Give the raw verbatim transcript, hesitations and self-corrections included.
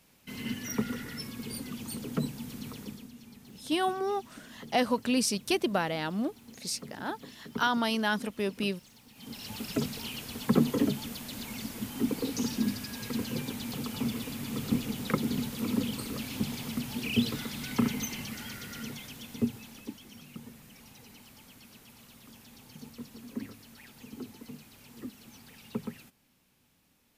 Χείο μου, έχω κλείσει και την παρέα μου, φυσικά, άμα είναι άνθρωποι οι οποίοι...